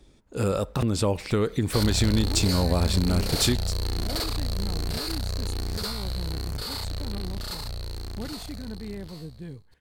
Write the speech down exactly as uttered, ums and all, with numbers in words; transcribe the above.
эққарнасоорлу информационитсигоогаасиннааллатик What is she going to be able to do?